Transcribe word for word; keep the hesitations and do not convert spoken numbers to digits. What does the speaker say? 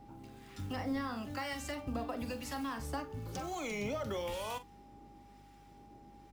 Nggak nyangka ya, Chef, Bapak juga bisa masak. Oh iya dong.